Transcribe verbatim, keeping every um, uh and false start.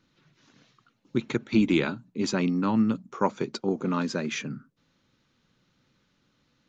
Wikipedia is a non-profit organization.